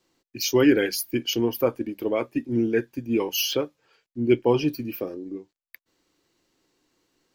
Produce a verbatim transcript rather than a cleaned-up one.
I suoi resti sono stati ritrovati in letti di ossa in depositi di fango.